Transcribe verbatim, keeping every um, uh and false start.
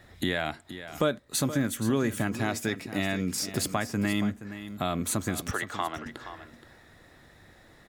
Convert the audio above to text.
Yeah, yeah. But something that's really fantastic, and despite the name, um, something that's pretty common.